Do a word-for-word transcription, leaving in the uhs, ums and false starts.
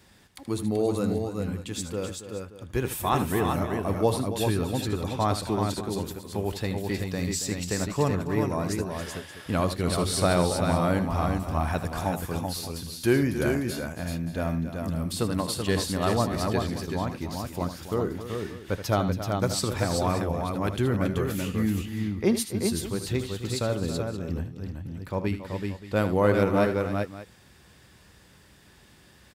was more than, more than you know, just, a, just a, a bit of fun, really. Fun, really. I, I wasn't, I wasn't too, I wanted to go to high school, I was fourteen, fifteen, sixteen. I kind of realised that, you know, I was going to sort of sail on my own path, and I had the confidence to do that. And, um, you know, I'm certainly not suggesting, I won't be suggesting to my kids to flunk through. But um, that's sort of how I was. Now, I do remember a few instances where teachers would say to me, you know, Cobby, don't worry about it, mate.